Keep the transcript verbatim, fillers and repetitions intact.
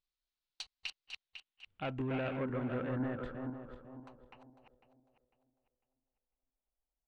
Adhula odonjo e net.